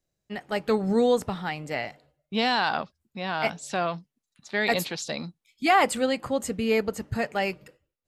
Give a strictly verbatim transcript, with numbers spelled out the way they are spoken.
like the rules behind it. Yeah. Yeah. And so it's very interesting. Yeah. It's really cool to be able to put like